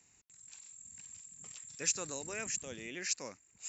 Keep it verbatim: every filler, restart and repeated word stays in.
Ты что, долбоеб что ли или что?